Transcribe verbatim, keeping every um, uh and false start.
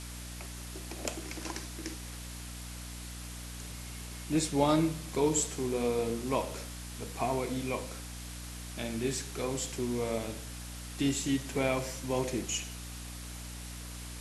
This one goes to the lock, the power E lock, and this goes to uh, D C twelve voltage.